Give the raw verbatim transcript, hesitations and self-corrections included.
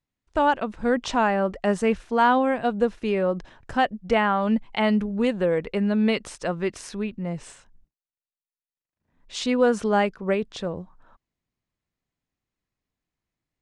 thought of her child as a flower of the field, cut down and withered in the midst of its sweetness. She was like Rachel,